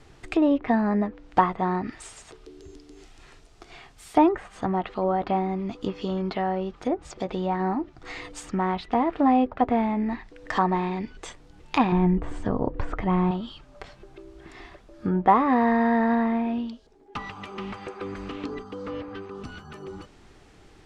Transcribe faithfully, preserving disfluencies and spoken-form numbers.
click on the buttons. Thanks so much for watching. If you enjoyed this video, smash that like button, comment and subscribe. Bye.